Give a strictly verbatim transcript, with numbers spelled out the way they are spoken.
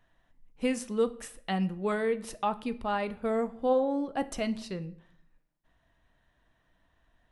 His looks and words occupied her whole attention.